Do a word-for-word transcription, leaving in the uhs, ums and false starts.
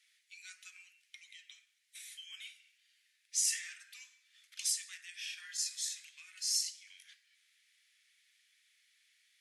engatando no plug do fone, certo? Você vai deixar seu celular assim, ó.